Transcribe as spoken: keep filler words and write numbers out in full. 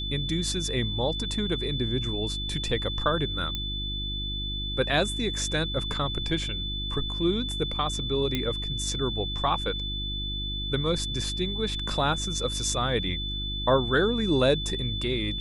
induces a multitude of individuals to take a part in them. But as the extent of competition precludes the possibility of considerable profit, the most distinguished classes of society are rarely led to engage